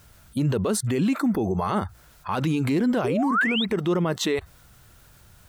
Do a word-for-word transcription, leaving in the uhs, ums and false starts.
இந்த பஸ் டெல்லிக்கும் போகுமா? அது இங்க இருந்து ஐநூறு கிலோமீட்டர் தூரமாச்சே.